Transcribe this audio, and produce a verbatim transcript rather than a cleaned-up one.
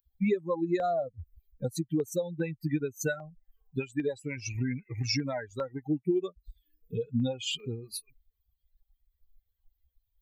e avaliar a situação da integração das direções regionais da agricultura nas